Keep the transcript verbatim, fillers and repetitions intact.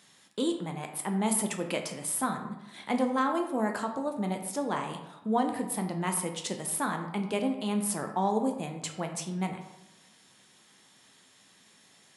eight minutes, a message would get to the sun, and allowing for a couple of minutes delay, one could send a message to the sun and get an answer all within twenty minutes.